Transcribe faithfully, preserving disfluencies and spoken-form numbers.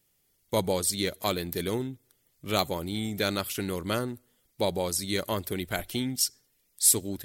با بازی آلن دلون، روانی در نقش نورمن با بازی آنتونی پرکینز، سقوط